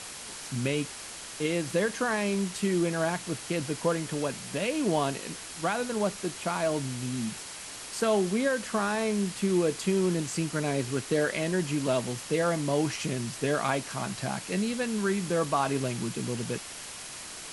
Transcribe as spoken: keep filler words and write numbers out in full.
make is they're trying to interact with kids according to what they want rather than what the child needs. So we are trying to attune and synchronize with their energy levels, their emotions, their eye contact, and even read their body language a little bit.